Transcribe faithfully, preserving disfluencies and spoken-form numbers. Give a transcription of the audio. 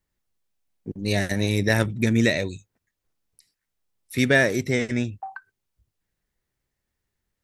يعني دهب جميلة قوي. في بقى ايه تاني؟